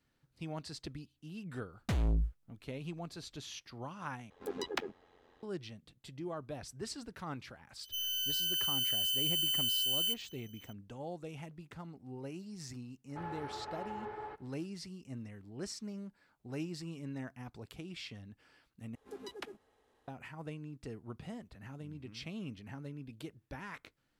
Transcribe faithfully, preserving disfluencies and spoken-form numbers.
He wants us to be eager. Okay? He wants us to strive, diligent, to do our best. This is the contrast. This is the contrast. They had become sluggish. They had become dull. They had become lazy in their study, lazy in their listening, lazy in their application, and about how they need to repent and how they need mm-hmm. to change and how they need to get back